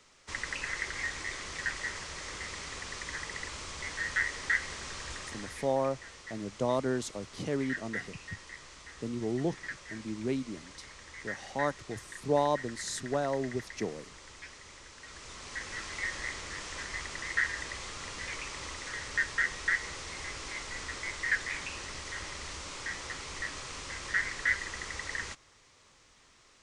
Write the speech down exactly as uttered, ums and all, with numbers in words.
from afar, and your daughters are carried on the hip. Then you will look and be radiant. Your heart will throb and swell with joy.